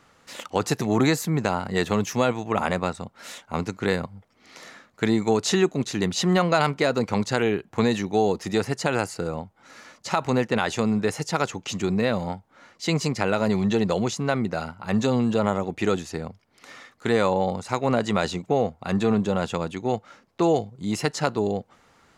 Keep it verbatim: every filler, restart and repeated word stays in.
어쨌든 모르겠습니다. 예, 저는 주말 부부를 안 해봐서. 아무튼 그래요. 그리고 칠육공칠 님 십 년간 함께하던 경차를 보내주고 드디어 새 차를 샀어요. 차 보낼 땐 아쉬웠는데 새 차가 좋긴 좋네요. 싱싱 잘 나가니 운전이 너무 신납니다. 안전운전하라고 빌어주세요. 그래요. 사고 나지 마시고 안전운전 하셔가지고 또 이 새 차도